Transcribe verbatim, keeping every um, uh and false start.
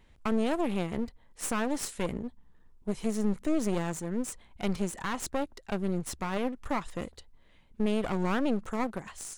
On the other hand, Silas Finn, with his enthusiasms and his aspect of an inspired prophet, made alarming progress.